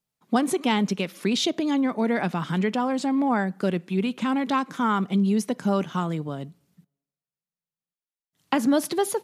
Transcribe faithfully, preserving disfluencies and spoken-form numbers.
Once again, to get free shipping on your order of one hundred dollars or more, go to beauty counter dot com and use the code Hollywood. As most of us have